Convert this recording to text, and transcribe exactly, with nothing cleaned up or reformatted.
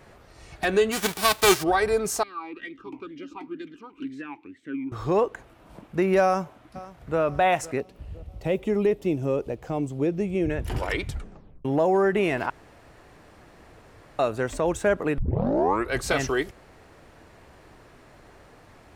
And then you can pop those right inside and cook them just like we did the turkey. Exactly. So you hook the, uh, the basket, take your lifting hook that comes with the unit. Right. Lower it in. They're sold separately. Accessory. And